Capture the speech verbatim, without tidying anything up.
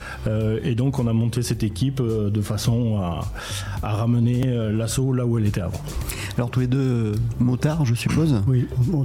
Euh, et donc on a monté cette équipe euh, de façon à, à ramener euh, l'assaut là où elle était avant. Alors tous les deux motards, je suppose ? Oui.